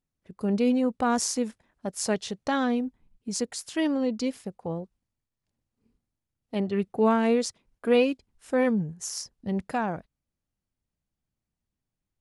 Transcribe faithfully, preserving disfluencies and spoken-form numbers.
To continue passive at such a time is extremely difficult and requires great firmness and courage.